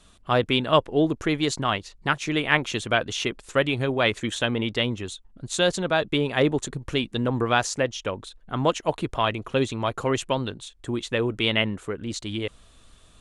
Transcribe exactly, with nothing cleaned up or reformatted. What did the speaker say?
I had been up all the previous night, naturally anxious about the ship threading her way through so many dangers, uncertain about being able to complete the number of our sledge dogs, and much occupied in closing my correspondence, to which there would be an end for at least a year.